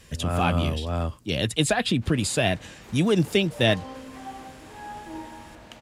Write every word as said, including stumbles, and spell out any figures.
It took wow, five years. Wow. Yeah, it's, it's actually pretty sad. You wouldn't think that